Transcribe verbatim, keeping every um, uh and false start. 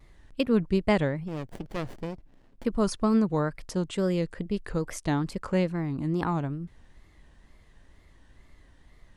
It would be better, he had suggested, to postpone the work till Julia could be coaxed down to Clavering in the autumn.